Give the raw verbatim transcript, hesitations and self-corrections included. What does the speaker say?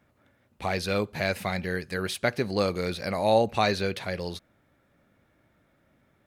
Paizo, Pathfinder, their respective logos, and all Paizo titles.